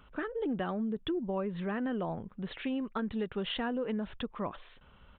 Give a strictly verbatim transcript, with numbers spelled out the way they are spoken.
Scrambling down, the two boys ran along the stream until it was shallow enough to cross.